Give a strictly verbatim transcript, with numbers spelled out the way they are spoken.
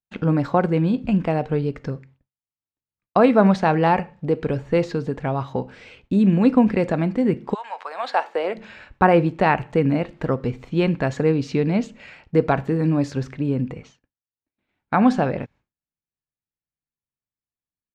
lo mejor de mí en cada proyecto. Hoy vamos a hablar de procesos de trabajo y muy concretamente de cómo podemos hacer para evitar tener tropecientas revisiones de parte de nuestros clientes. Vamos a ver.